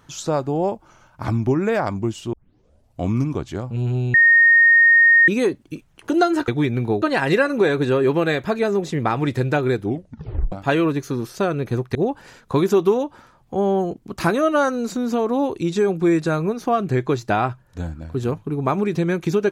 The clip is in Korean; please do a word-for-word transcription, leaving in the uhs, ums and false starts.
수사도 안 볼래 안 볼 수 없는 거죠. 음. 이게 끝난 사건 되고 있는 거고, 건이 아니라는 거예요. 그죠? 이번에 파기환송심이 마무리된다 그래도 바이오로직스 수사는 계속되고, 거기서도 어, 당연한 순서로 이재용 부회장은 소환될 것이다. 네네. 그죠? 그리고 마무리되면 기소될